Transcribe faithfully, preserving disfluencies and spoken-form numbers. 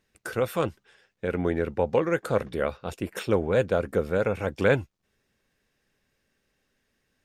Microffon, er mwyn i'r bobl recordio allu clywed ar gyfer y rhaglen.